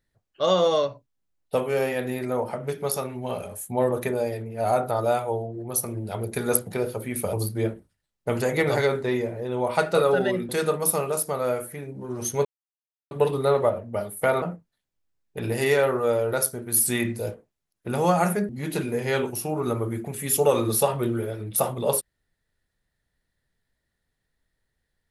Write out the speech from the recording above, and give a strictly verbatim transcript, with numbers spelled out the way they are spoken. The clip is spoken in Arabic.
اه. طب يعني لو حبيت مثلا م- في مرة كده يعني قعدنا على قهوة ومثلا عملت لي رسمة كده خفيفة أفوز بيها، أنا بتعجبني طب الحاجات دي يعني، وحتى طب لو تمام. تقدر مثلا رسمة على في الرسومات برضو اللي أنا ب- ب- فعلا اللي هي ر- رسم بالزيت ده، اللي هو عارف انت البيوت اللي هي القصور لما بيكون في صورة لصاحب ال- صاحب الأصل.